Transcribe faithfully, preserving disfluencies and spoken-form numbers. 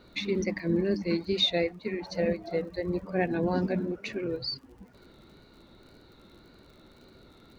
washinze kaminuza yigisha iby'ubukerarugendo n'ikoranabuhanga n'ubucuruzi.